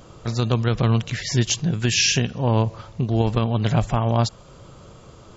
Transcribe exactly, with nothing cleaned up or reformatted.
Bardzo dobre warunki fizyczne, wyższy o głowę od Rafała.